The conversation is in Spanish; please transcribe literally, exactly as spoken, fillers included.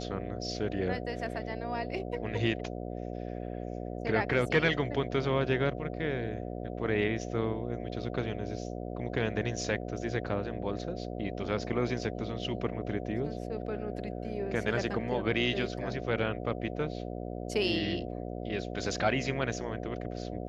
personas. Sería No, entonces esa ya no vale. un hit. Creo, ¿Será que creo que en sí? algún punto eso va a llegar porque por ahí he visto en muchas ocasiones es como que venden insectos disecados en bolsas y tú sabes que los insectos son súper Son nutritivos, súper nutritivos, que sí, venden la así como cantidad grillos, como si proteica. fueran papitas y, Sí, y es, pues es carísimo en este momento porque pues,